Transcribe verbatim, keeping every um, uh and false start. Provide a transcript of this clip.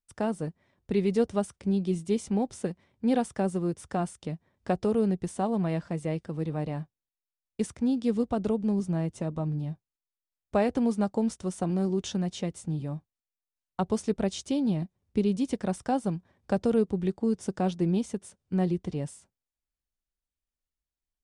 рассказы приведет вас к книге «Здесь мопсы не рассказывают сказки», которую написала моя хозяйка-вареваря. Из книги вы подробно узнаете обо мне. Поэтому знакомство со мной лучше начать с нее. А после прочтения перейдите к рассказам, которые публикуются каждый месяц на Литрес.